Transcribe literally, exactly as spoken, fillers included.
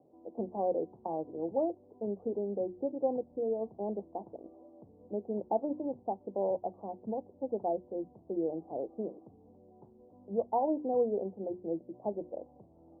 It consolidates all of your works, including those digital materials and discussions, making everything accessible across multiple devices for your entire team. You'll always know where your information is because of this,